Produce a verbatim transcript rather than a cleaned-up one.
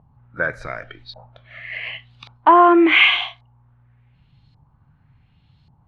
that side piece? Um...